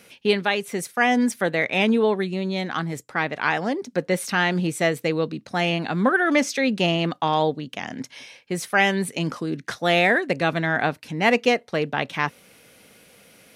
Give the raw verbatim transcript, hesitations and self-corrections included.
He invites his friends for their annual reunion on his private island, but this time he says they will be playing a murder mystery game all weekend. His friends include Claire, the governor of Connecticut, played by Kath.